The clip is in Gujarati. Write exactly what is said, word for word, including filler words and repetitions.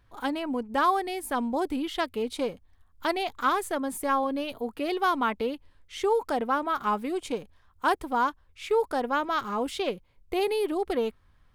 અને મુદ્દાઓને સંબોધી શકે છે અને આ સમસ્યાઓને ઉકેલવા માટે શું કરવામાં આવ્યું છે અથવા શું કરવામાં આવશે તેની રૂપરેખ